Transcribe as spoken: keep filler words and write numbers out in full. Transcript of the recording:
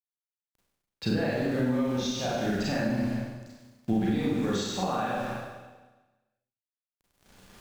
Today, we're in Romans chapter ten. We'll begin with verse five.